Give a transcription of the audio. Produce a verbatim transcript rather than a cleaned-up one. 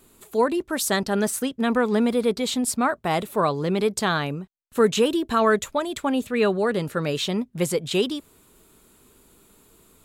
forty percent on the Sleep Number limited edition smart bed for a limited time. For J D Power twenty twenty-three award information, visit J D